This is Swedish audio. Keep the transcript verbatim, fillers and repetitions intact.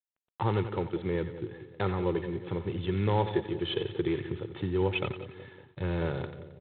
han är inte kompis med en han var liksom tillsammans med i gymnasiet i och för sig, för det är liksom så här tio år sedan. Eh,